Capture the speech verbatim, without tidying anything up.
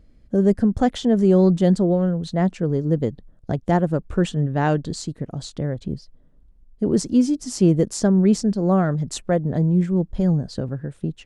though the complexion of the old gentlewoman was naturally livid, like that of a person vowed to secret austerities. It was easy to see that some recent alarm had spread an unusual paleness over her features.